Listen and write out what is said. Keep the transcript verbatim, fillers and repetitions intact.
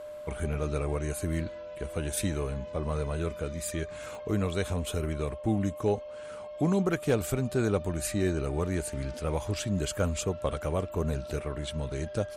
El general de la Guardia Civil, que ha fallecido en Palma de Mallorca, dice: hoy nos deja un servidor público, un hombre que al frente de la policía y de la Guardia Civil trabajó sin descanso para acabar con el terrorismo de ETA